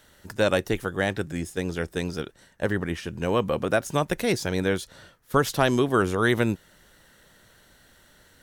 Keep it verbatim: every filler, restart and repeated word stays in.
that I take for granted these things are things that everybody should know about, but that's not the case. I mean, there's first-time movers or even